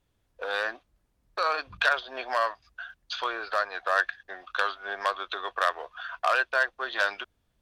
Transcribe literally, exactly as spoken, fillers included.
To każdy niech ma swoje zdanie, tak? Każdy ma do tego prawo. Ale tak jak powiedziałem,